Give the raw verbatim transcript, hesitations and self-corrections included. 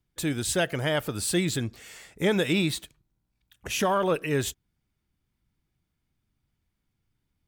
to the second half of the season. In the East, Charlotte is